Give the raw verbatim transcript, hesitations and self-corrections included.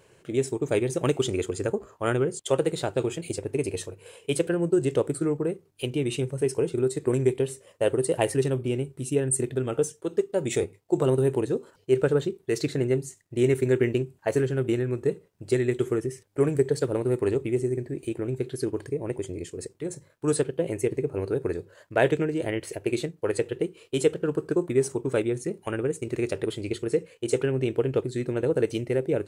Previous four two five ইয়ার্সে অনেক question জিজ্ঞেস করেছে। দেখো অন অ্যাভারেজ ছটা থেকে সাতটা কোশ্চেন এই চ্যাপ্টার থেকে জিজ্ঞেস করে। এই চ্যাপ্টারের মধ্যে যে টপিকসগুলোর উপরে এনটিএ বেশি এমফাসাইজ করে সেগুলো হচ্ছে ক্লোনিং ভেক্টরস, তারপর হচ্ছে isolation of DNA, PCR and selectable markers. প্রত্যেকটা বিষয় খুব ভালোভাবে পড়েছো। এর পাশাপাশি restriction enzymes, DNA fingerprinting, isolation of ডিএনএর মধ্যে জেল ইলেক্ট্রোফোরেসিস, ক্লোনিং ভেক্টরসটা ভালোভাবে পড়েছো। প্রিভিয়াস ইয়ারে কিন্তু এই ক্লোনিং ভেক্টরসের উপর থেকে অনেক কোশ্চেন জিজ্ঞেস করেছে, ঠিক আছে। পুরো চ্যাপ্টারটা এনসিআরটি থেকে ভালোভাবে পড়েছো। বায়োটেকনোলজি অ্যান্ড ইটস অ্যাপ্লিকেশন পরের চ্যাপ্টারটাই। এই চ্যাপ্টারটার উপর থেকেও previous four two five ইয়ার্সে on average তিনটে থেকে চারটে কোশ্চেন জিজ্ঞেস করেছে। এই চ্যাপ্টারের মধ্যে ইম্পর্টেন্ট টপিক যদি তোমরা দেখো তাহলে জিন থেরাপি আর